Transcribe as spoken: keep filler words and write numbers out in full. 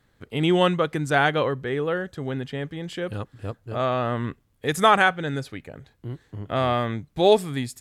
anyone but Gonzaga or Baylor to win the championship. Yep, yep, yep. Um, it's not happening this weekend. Mm-hmm. Um, both of these